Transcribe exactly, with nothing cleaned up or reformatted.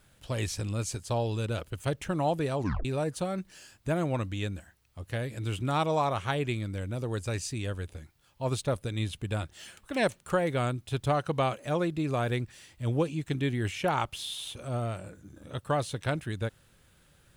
place unless it's all lit up. If I turn all the L E D lights on, then I want to be in there, okay? And there's not a lot of hiding in there. In other words, I see everything, all the stuff that needs to be done. We're going to have Craig on to talk about L E D lighting and what you can do to your shops uh, across the country that